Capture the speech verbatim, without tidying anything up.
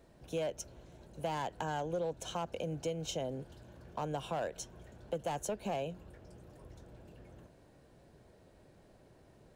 get that uh, little top indentation on the heart, but that's okay.